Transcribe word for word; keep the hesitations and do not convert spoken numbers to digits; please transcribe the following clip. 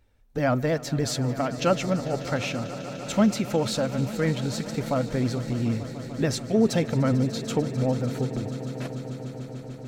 They are there to listen without judgment or pressure, twenty-four seven, three hundred sixty-five days of the year. Let's all take a moment to talk more than football.